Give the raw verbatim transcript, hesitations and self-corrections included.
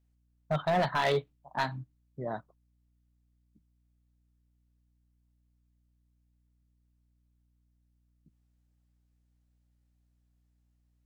nó khá là hay ăn. Dạ.